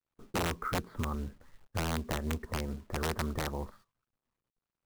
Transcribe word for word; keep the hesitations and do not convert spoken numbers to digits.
Fellow Kreutzmann earned their nickname the Rhythm Devils.